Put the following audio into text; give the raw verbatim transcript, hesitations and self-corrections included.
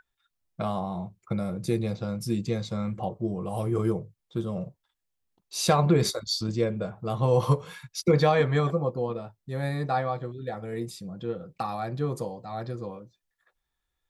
啊，可能健健身，自己健身、跑步，然后游泳这种相对省时间的，然后社交也没有这么多的，因为打羽毛球不是两个人一起嘛，就是打完就走，打完就走，